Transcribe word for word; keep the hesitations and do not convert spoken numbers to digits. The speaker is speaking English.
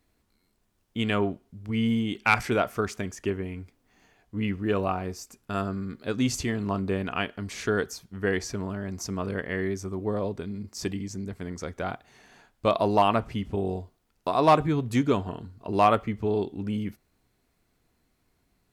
you know, we, after that first Thanksgiving, we realized, um, at least here in London, I, I'm sure it's very similar in some other areas of the world and cities and different things like that. But a lot of people, a lot of people do go home. A lot of people leave